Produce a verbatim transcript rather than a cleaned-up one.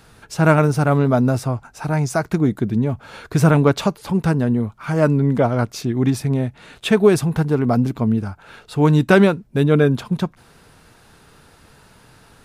사랑하는 사람을 만나서 사랑이 싹트고 있거든요. 그 사람과 첫 성탄 연휴 하얀 눈과 같이 우리 생애 최고의 성탄절을 만들 겁니다. 소원이 있다면 내년엔 청첩